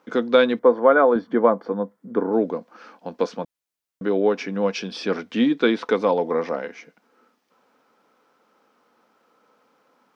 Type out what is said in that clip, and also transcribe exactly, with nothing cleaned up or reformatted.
когда не позволял издеваться над другом. Он посмотрел на себя очень-очень сердито и сказал угрожающе: